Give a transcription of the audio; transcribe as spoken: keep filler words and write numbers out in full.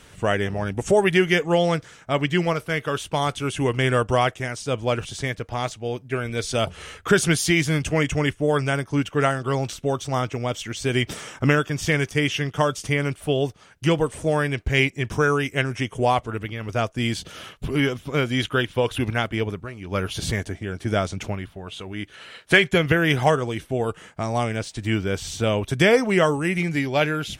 Friday morning. Before we do get rolling, uh, we do want to thank our sponsors who have made our broadcast of Letters to Santa possible during this uh, Christmas season in twenty twenty-four, and that includes Gridiron Grill and Sports Lounge in Webster City, American Sanitation, Carts Tan and Fold, Gilbert Flooring and Paint, and Prairie Energy Cooperative. Again, without these uh, these great folks, we would not be able to bring you Letters to Santa here in two thousand twenty-four. So we thank them very heartily for uh, allowing us to do this. So today we are reading the letters